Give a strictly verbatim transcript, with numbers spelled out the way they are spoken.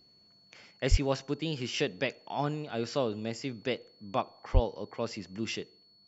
as he was putting his shirt back on I saw a massive bed bug crawl across his blue shirt